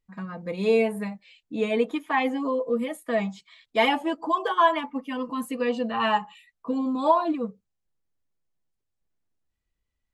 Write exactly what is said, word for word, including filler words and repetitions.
calabresa, e ele que faz o, o restante. E aí eu fico com dó, né? Porque eu não consigo ajudar com o molho.